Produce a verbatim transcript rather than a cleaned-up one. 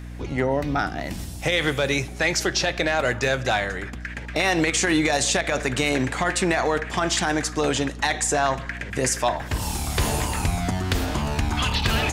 your mind. Hey everybody, thanks for checking out our Dev Diary. And make sure you guys check out the game Cartoon Network Punch Time Explosion X L this fall.